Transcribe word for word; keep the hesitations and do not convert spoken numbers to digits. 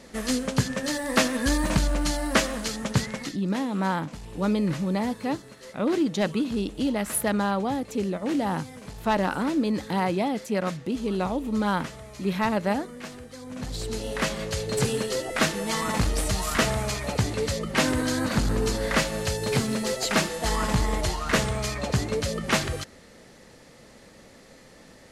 إماما، ومن هناك عرج به إلى السماوات العلى فرأى من آيات ربه العظمى. لهذا